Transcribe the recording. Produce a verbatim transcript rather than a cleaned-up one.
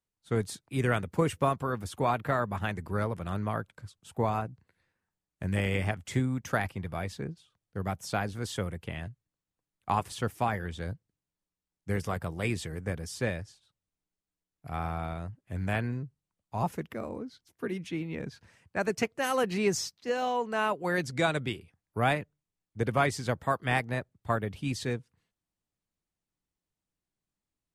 So it's either on the push bumper of a squad car or behind the grill of an unmarked squad. And they have two tracking devices. They're about the size of a soda can. Officer fires it. There's like a laser that assists. Uh, and then off it goes. It's pretty genius. Now, the technology is still not where it's going to be, right? The devices are part magnet, part adhesive.